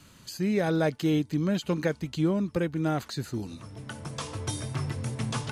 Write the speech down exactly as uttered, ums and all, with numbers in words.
αλλά και οι τιμές των κατοικιών πρέπει να αυξηθούν.